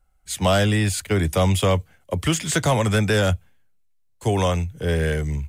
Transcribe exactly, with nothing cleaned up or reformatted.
smileys, skriver de thumbs up, og pludselig så kommer der den der kolon, øh,